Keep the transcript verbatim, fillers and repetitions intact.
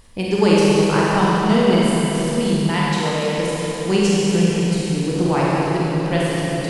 In the waiting room, I found no less than three mandatory actors waiting for an interview with the wife of the new president.